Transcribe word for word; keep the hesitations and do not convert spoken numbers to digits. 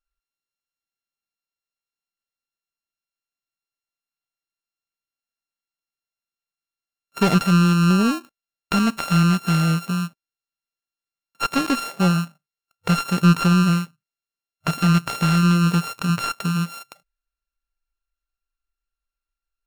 Wir unternehmen nun eine kleine Reise. Stell dir vor, dass du im Dschungel auf einer kleinen Lichtung stehst.